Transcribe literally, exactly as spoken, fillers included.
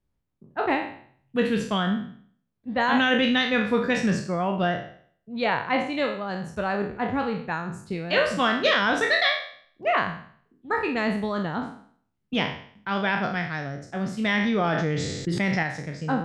Okay. Which was fun. That, I'm not a big Nightmare Before Christmas girl, but... Yeah, I've seen it once, but I would, I'd probably bounce to it. It was fun. Yeah, I was like, okay. Yeah. Recognizable enough. Yeah. I'll wrap up my highlights. I want to see Maggie Rogers, who's fantastic. I've seen her.